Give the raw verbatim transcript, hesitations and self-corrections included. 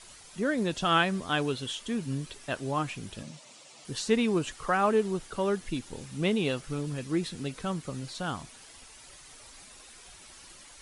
During the time I was a student at Washington, the city was crowded with colored people, many of whom had recently come from the South.